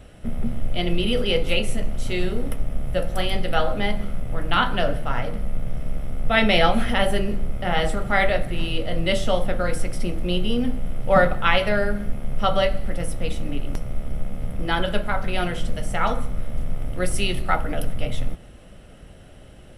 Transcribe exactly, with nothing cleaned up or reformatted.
and immediately adjacent to the planned development were not notified by mail as, in, uh, as required of the initial February sixteenth meeting or of either public participation meetings. None of the property owners to the south received proper notification.